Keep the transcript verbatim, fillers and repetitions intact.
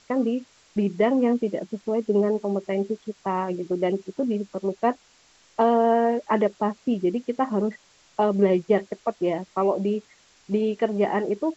kan di bidang yang tidak sesuai dengan kompetensi kita gitu, dan itu diperlukan uh, adaptasi. Jadi kita harus uh, belajar cepat ya. Kalau di di kerjaan itu